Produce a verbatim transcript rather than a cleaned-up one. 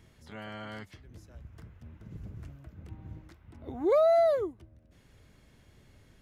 Trek. Woo!